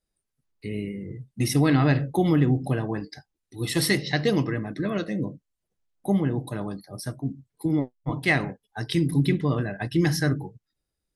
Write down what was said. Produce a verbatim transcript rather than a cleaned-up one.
eh, dice, bueno, a ver, ¿cómo le busco la vuelta? Porque yo sé, ya tengo el problema, el problema lo tengo. ¿Cómo le busco la vuelta? O sea, ¿cómo, cómo- qué hago? ¿A quién, con quién puedo hablar? ¿A quién me acerco?